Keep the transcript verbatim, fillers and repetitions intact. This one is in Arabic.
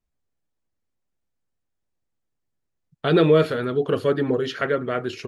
انا موافق، انا بكره فاضي، موريش حاجه من بعد الشغل.